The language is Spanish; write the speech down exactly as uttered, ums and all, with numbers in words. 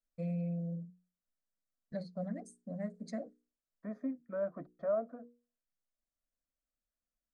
Eh, ¿Los Conoces? ¿Los has escuchado? Sí, sí, lo he escuchado antes.